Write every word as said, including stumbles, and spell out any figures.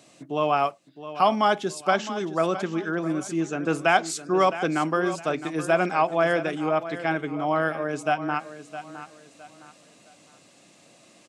blowout. blowout How much, especially How much, relatively especially early in the season, does that screw up the numbers? Like, is that an outlier that you have to kind of ignore, or is that not?